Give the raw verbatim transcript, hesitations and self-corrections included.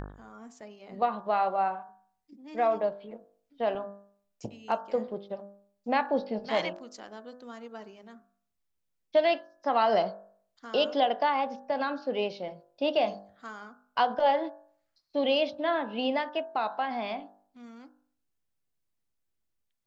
हाँ सही है। वाह वाह वाह, प्राउड ऑफ यू। चलो अब तुम पूछो। मैं पूछती हूँ। मैंने पूछा था, अब तो तुम्हारी बारी है ना। चलो एक सवाल है। हाँ। एक लड़का है जिसका नाम सुरेश है, ठीक है। हाँ। अगर सुरेश ना रीना के पापा हैं